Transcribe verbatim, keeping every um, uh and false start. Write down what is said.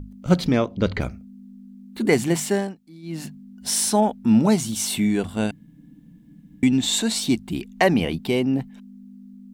hotmail dot com. Today's lesson is sans moisissure. Une société américaine